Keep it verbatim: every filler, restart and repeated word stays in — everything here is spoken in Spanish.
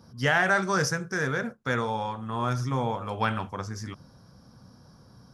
Ya era algo decente de ver, pero no es lo, lo bueno, por así decirlo.